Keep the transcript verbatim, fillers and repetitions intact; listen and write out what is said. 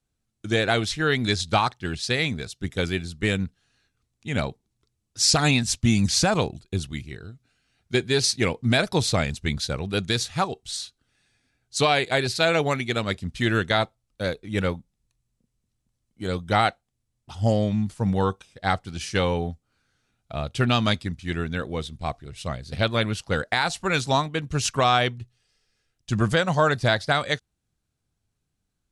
that I was hearing this doctor saying this, because it has been, you know, science being settled, as we hear, that this, you know, medical science being settled, that this helps. So I, I decided I wanted to get on my computer. I got, uh, you know, you know, got home from work after the show, uh, turned on my computer, and there it was in Popular Science. The headline was clear. Aspirin has long been prescribed to prevent heart attacks. Now,